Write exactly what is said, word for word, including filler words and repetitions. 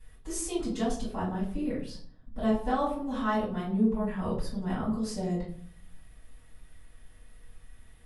This seemed to justify my fears, but I fell from the height of my newborn hopes when my uncle said,